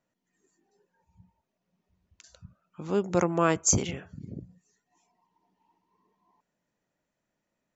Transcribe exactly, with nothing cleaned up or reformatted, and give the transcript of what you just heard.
выбор матери